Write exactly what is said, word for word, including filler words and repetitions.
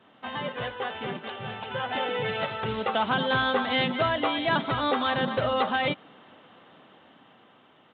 तू तहला में गलिया हमर दो है